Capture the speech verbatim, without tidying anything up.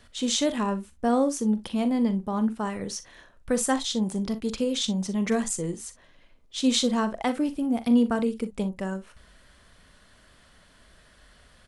She should have bells and cannon and bonfires, processions and deputations and addresses. She should have everything that anybody could think of.